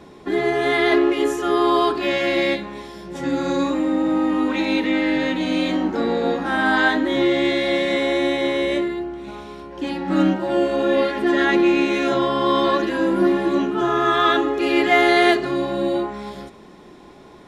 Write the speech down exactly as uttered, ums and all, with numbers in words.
내 빛 속에 주 우리를 인도하네. 깊은 골짜기 어두운 밤길에도